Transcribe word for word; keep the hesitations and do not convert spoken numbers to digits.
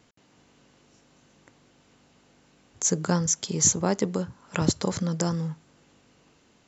цыганские свадьбы ростов на дону